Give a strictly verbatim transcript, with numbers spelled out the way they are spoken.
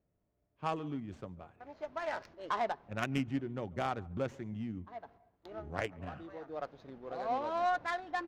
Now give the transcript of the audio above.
Hallelujah, somebody. And I need you to know God is blessing you right now.